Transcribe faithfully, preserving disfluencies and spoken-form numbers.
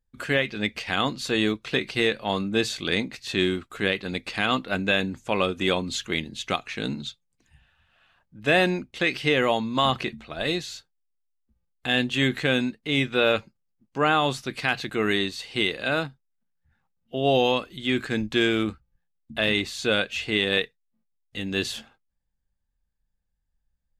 Create an account, so you'll click here on this link to create an account and then follow the on-screen instructions. Then click here on Marketplace and you can either browse the categories here or you can do a search here in this